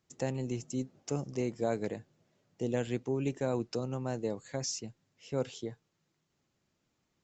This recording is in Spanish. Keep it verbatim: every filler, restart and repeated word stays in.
Está en el distrito de Gagra, de la República Autónoma de Abjasia, Georgia.